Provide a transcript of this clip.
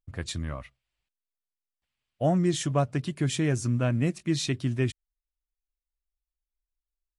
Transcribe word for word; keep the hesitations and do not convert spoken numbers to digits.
kaçınıyor. on bir Şubat'taki köşe yazımda net bir şekilde